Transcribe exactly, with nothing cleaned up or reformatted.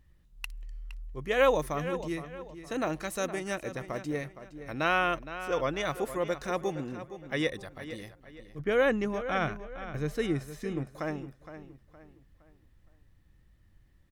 Obiara wɔ fa hodie sɛ nankasa benya agyapadeɛ anaa sɛ ɔne afoforo bɛka abɔ mu ayɛ agyapadeɛ. Obiara nni hɔ a ɛsɛ sɛ yesisi no kwan